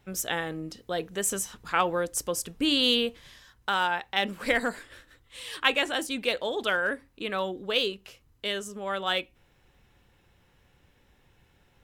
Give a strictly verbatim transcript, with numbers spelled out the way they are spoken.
and like this is how we're supposed to be, uh, and where I guess as you get older, you know, Wake is more like